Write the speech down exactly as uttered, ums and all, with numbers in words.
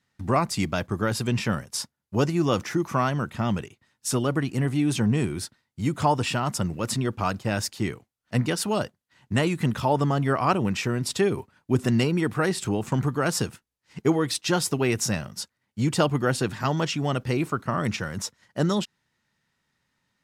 Brought to you by Progressive Insurance. Whether you love true crime or comedy, celebrity interviews or news, you call the shots on what's in your podcast queue. And guess what? Now you can call them on your auto insurance too with the Name Your Price tool from Progressive. It works just the way it sounds. You tell Progressive how much you want to pay for car insurance, and they'll